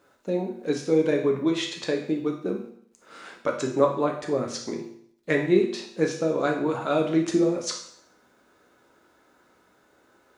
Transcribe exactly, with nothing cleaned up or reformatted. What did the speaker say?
thing, as though they would wish to take me with them, but did not like to ask me, and yet as though I were hardly to ask.